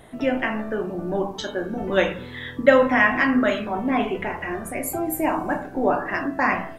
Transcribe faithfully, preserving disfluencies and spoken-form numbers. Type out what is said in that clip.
Kiêng ăn từ mùng một cho tới mùng mười. Đầu tháng ăn mấy món này thì cả tháng sẽ xui xẻo mất của hãng tài.